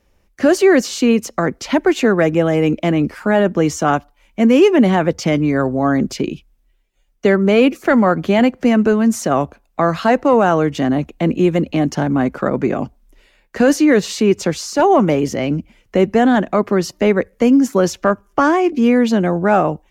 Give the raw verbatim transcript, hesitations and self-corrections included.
Cozy Earth sheets are temperature regulating and incredibly soft, and they even have a ten-year warranty. They're made from organic bamboo and silk, are hypoallergenic, and even antimicrobial. Cozy Earth sheets are so amazing, they've been on Oprah's favorite things list for five years in a row,